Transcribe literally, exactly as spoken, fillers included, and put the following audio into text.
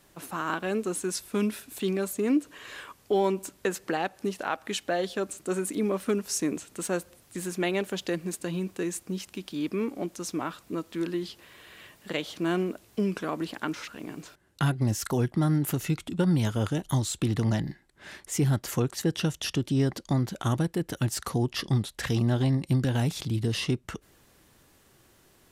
erfahren, dass es fünf Finger sind und es bleibt nicht abgespeichert, dass es immer fünf sind. Das heißt, dieses Mengenverständnis dahinter ist nicht gegeben und das macht natürlich Rechnen unglaublich anstrengend. Agnes Goldmann verfügt über mehrere Ausbildungen. Sie hat Volkswirtschaft studiert und arbeitet als Coach und Trainerin im Bereich Leadership